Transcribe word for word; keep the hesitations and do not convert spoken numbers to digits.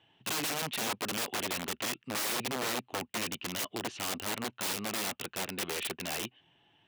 ണം ചെയ്യപ്പെടുന്ന ഒരു രംഗത്തിൽ നായകനുമായി കൂട്ടിയിടിക്കുന്ന ഒരു സാധാരണ കാൽനട യാത്രക്കാരന്റെ വേഷത്തിനായി